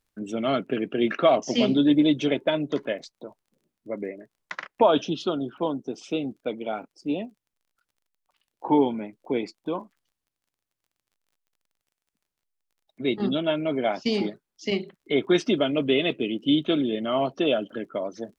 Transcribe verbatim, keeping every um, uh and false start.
No? Per, per il corpo, sì. Quando devi leggere tanto testo, va bene. Poi ci sono i font senza grazie, come questo. Vedi, mm. non hanno grazie. Sì, sì. E questi vanno bene per i titoli, le note e altre cose.